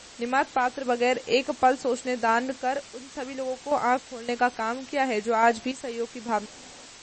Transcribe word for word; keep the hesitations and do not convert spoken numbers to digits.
निमात पात्र बगैर एक पल सोचने दान कर उन सभी लोगों को आंख खोलने का काम किया है जो आज भी सहयोग की भावना